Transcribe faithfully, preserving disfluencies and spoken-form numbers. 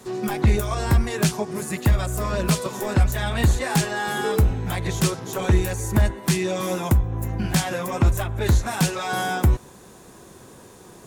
مگه یادم میره خب روزی که وسایلاتو خودم جمعش کردم؟ مگه شد جایی اسمت بیاد و نره بالا تپش قلبم؟